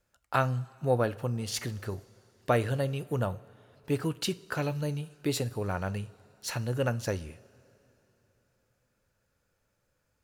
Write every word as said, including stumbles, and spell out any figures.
आं म'बाइल फ'ननि स्क्रिनखौ बायहोनायनि उनाव बेखौ थिक खालामनायनि बेसेनखौ लानानै साननो गोनां जायो।